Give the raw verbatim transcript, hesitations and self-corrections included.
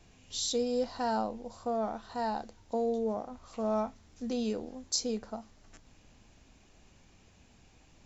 She held her head over her leave cheek.